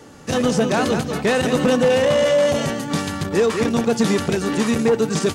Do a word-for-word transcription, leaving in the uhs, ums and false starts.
Ando zangado, querendo prender. Eu que nunca tive preso, tive medo de ser